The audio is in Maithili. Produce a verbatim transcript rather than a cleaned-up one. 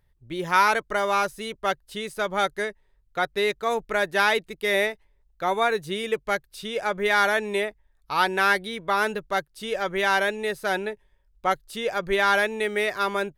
बिहार प्रवासी पक्षीसभक कतेकहु प्रजातिकेँ कंवर झील पक्षी अभयारण्य आ नागी बान्ध पक्षी अभयारण्य सन पक्षी अभयारण्यमे आमन्त्रित कयल गेल अछि।